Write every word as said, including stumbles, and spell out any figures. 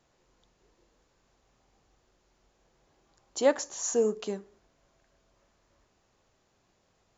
текст ссылки